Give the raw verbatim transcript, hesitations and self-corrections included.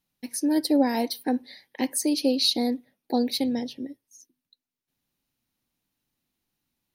Maxima derived from excitation function measurements.